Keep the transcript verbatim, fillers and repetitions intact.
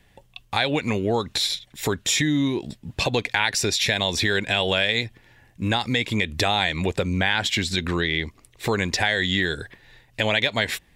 I went and worked for two public access channels here in L A, not making a dime with a master's degree for an entire year. And when I got my